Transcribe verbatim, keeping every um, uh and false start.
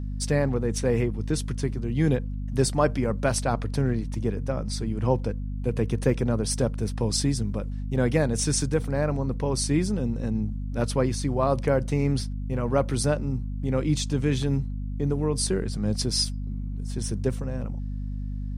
stand where they'd say, hey, with this particular unit, this might be our best opportunity to get it done. So you would hope that that they could take another step this postseason. But, you know, again, it's just a different animal in the postseason, and, and that's why you see wild card teams, you know, representing, you know, each division in the World Series. I mean, it's just it's just a different animal.